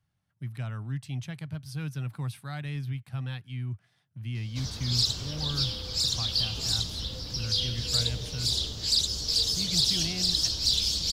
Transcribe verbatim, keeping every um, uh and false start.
We've got our routine checkup episodes, and of course, Fridays we come at you via YouTube or podcast apps with our Feel Good Friday episodes. You can tune in